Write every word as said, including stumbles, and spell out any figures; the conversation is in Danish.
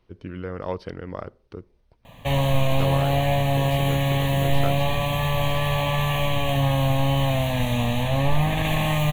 at de ville lave en aftale med mig, at der, der var en, der var sådan, der var sådan en chance.